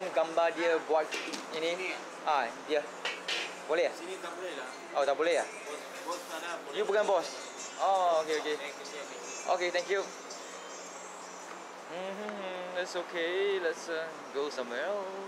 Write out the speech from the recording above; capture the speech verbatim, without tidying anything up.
Gambar dia buat ini. Ah, dia. Boleh ya? Sini tak boleh lah. Oh, tak boleh ya? Bos, bos ada. You bukan bos. Oh, okay, okay. Okay, thank you. Mm-hmm. That's okay. Let's uh, go somewhere else.